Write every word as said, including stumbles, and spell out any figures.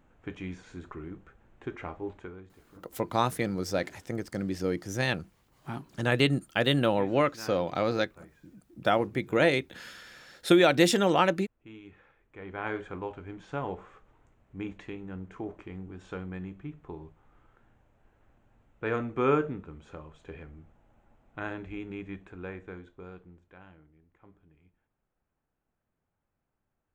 for Jesus' group to travel to those different... For coffee, and was like, I think it's going to be Zoe Kazan. Wow. And I didn't I didn't know her work, so I was like, that would be great. So we auditioned a lot of people. He gave out a lot of himself, meeting and talking with so many people. They unburdened themselves to him, and he needed to lay those burdens down in company.